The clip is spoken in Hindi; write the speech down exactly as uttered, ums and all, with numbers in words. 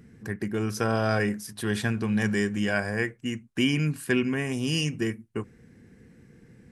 क्रिटिकल सा एक सिचुएशन तुमने दे दिया है कि तीन फिल्में ही देख